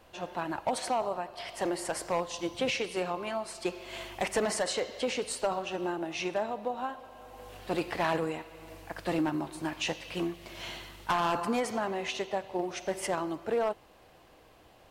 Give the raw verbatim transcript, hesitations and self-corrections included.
Pána oslavovať, chceme sa spoločne tešiť z jeho milosti a chceme sa tešiť z toho, že máme živého Boha, ktorý kráľuje a ktorý má moc nad všetkým. A dnes máme ešte takú špeciálnu príležitosť.